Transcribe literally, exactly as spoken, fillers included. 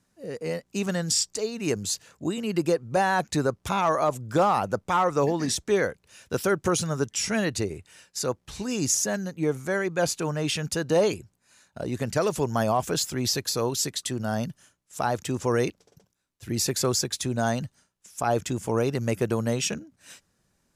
even in stadiums. We need to get back to the power of God, the power of the Holy Spirit, the third person of the Trinity. So please send your very best donation today. Uh, you can telephone my office, three six zero, six two nine, five two four eight, three six zero, six two nine, five two four eight, and make a donation.